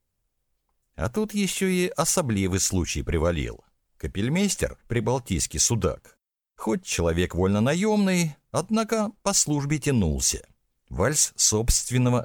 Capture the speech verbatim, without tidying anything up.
А тут еще и особливый случай привалил. Капельмейстер, прибалтийский судак, хоть человек вольно-наемный, однако по службе тянулся. Вальс собственного